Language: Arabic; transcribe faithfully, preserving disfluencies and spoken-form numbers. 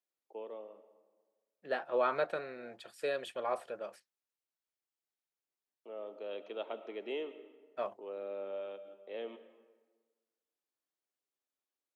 كورة. لأ، هو عامةً شخصية مش من العصر ده أصلًا. آه، ك كده حد قديم آه. و يا إم